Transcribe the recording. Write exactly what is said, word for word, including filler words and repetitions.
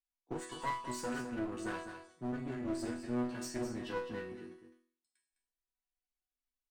گفت خاک تو سر بیار زد، اون بیار و زد کسی رو نجات نمیده.